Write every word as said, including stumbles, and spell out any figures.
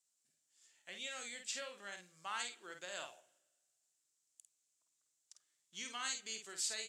And you know, your children might rebel. You might be forsaken